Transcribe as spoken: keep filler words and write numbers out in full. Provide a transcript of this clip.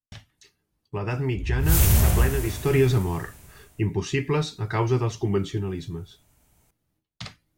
L'Edat Mitjana està plena d'històries amor, impossibles a causa dels convencionalismes.